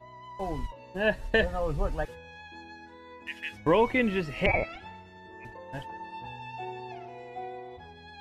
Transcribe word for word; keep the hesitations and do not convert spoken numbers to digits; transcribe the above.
Oh, doesn't always work like. If it's broken, just hit.